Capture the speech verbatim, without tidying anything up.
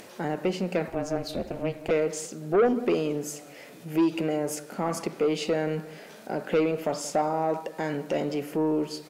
And the patient can present with rickets, bone pains, weakness, constipation, uh, craving for salt and tangy foods,